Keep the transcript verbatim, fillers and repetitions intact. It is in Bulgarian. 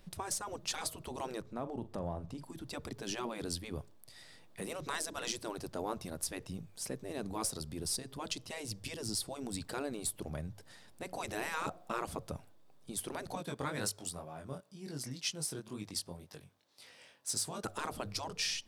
Това е само част от огромният набор от таланти, които тя притежава и развива. Един от най-забележителните таланти на Цвети, след нейният глас, разбира се, е това, че тя избира за свой музикален инструмент не кой да е, а арфата. Инструмент, който я прави разпознаваема и различна сред другите изпълнители. Със своята арфа Джордж